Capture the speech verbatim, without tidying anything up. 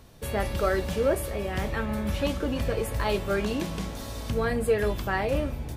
Is that gorgeous? Ayan. Ang shade ko dito is Ivory one oh five.